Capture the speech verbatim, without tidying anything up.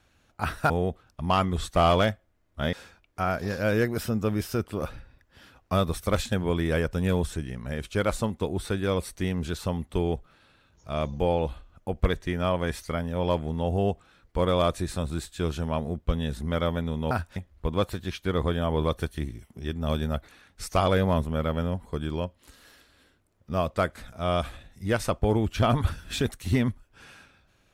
a mám ju stále. Hej. A ja, jak by som to vysvetlil, ona to strašne bolí a ja to neusedím. Hej. Včera som to usedel s tým, že som tu uh, bol opretý na ľavej strane o ľavú nohu. Po relácii som zistil, že mám úplne zmeravenú nohu. Po dvadsaťštyri hodín alebo dvadsaťjeden hodinách stále ju mám zmeravenú, chodidlo. No tak uh, ja sa porúčam všetkým,